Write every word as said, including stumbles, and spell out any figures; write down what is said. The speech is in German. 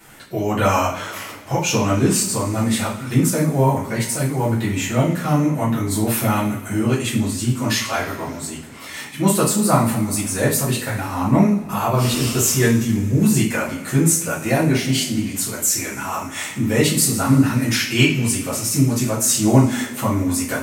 oder Popjournalist, sondern ich habe links ein Ohr und rechts ein Ohr, mit dem ich hören kann, und insofern höre ich Musik und schreibe über Musik. Ich muss dazu sagen, von Musik selbst habe ich keine Ahnung, aber mich interessieren die Musiker, die Künstler, deren Geschichten, die die zu erzählen haben. In welchem Zusammenhang entsteht Musik? Was ist die Motivation von Musikern?